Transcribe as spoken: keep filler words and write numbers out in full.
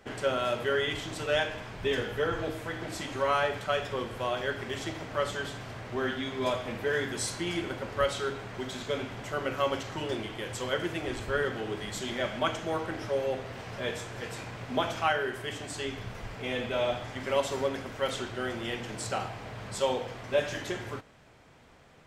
Uh, variations of that. They are variable frequency drive type of uh, air conditioning compressors where you uh, can vary the speed of the compressor, which is going to determine how much cooling you get. So everything is variable with these. So you have much more control. It's, it's much higher efficiency, and uh, you can also run the compressor during the engine stop. So that's your tip for